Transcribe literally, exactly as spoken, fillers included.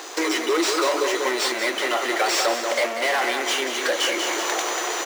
de dois campos de conhecimento na aplicação é meramente indicativo.